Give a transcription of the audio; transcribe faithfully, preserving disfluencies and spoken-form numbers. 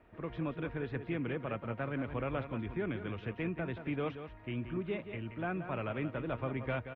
Próximo trece de septiembre para tratar de mejorar las condiciones de los setenta despidos que incluye el plan para la venta de la fábrica